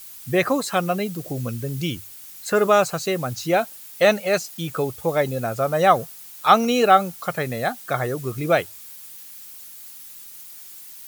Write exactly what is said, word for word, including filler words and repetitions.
बेखौ साननानै दुखु मोनदों दि सोरबा सासे मानसिया एन एस इ खौ थगायनो नाजानायाव आंनि रां खाथायनाया गाहायाव गोग्लैबाय।